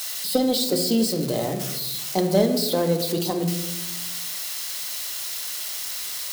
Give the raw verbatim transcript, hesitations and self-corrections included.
finished the season there, and then started to become a